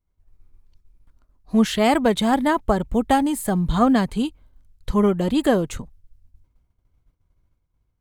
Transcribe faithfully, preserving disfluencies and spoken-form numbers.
હું શેરબજારના પરપોટાની સંભાવનાથી થોડો ડરી ગયો છું.